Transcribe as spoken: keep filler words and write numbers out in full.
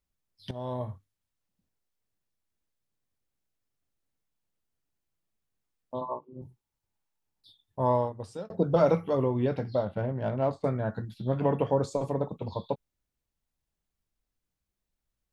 اه. اه. اه بس رتب بقى، رتب اولوياتك بقى، فاهم يعني؟ انا اصلا يعني كنت في دماغي برضو حوار السفر ده، كنت بخطط.